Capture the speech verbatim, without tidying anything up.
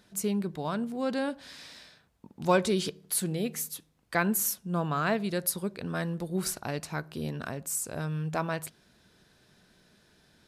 zehn geboren wurde, wollte ich zunächst ganz normal wieder zurück in meinen Berufsalltag gehen, als ähm, damals